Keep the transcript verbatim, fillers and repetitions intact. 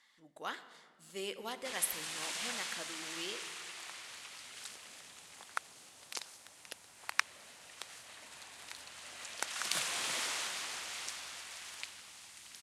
Rugwa thĩ wa ndaraca ĩno hena karũĩ